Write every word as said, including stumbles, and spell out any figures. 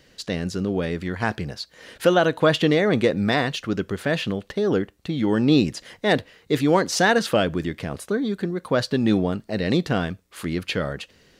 stands in the way of your happiness. Fill out a questionnaire and get matched with a professional tailored to your needs. And if you aren't satisfied with your counselor, you can request a new one at any time, free of charge.